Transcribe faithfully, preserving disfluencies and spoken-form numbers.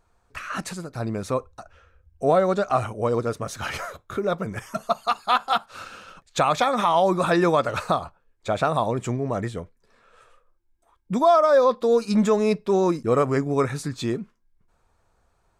다 찾아다니면서 오하요 고자 아 오하요 고자이마스가 큰일 날 뻔했네. 자샹하오 이거 하려고 하다가 자샹하오는 중국말이죠. 누가 알아요? 또 인종이 또 여러 외국어를 했을지.